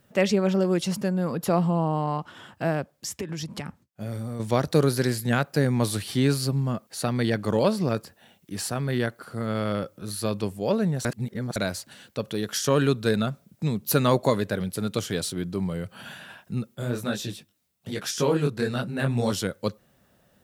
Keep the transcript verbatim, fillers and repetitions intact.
теж є важливою частиною цього е, стилю життя. Варто розрізняти мазохізм саме як розлад і саме як е, задоволення і стрес. Тобто, якщо людина, ну, це науковий термін, це не те, що я собі думаю, е, значить, якщо людина не може от